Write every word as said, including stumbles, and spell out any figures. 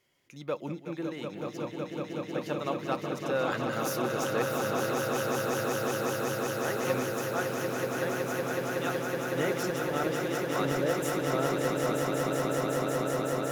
Lieber unten gelegen. Also, ich habe dann auch gedacht, dass der. Wann hast du das letzte Mal? Nächstes Mal.